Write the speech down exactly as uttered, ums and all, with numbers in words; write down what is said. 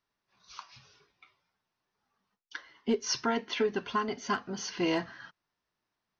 It spread through the planet's atmosphere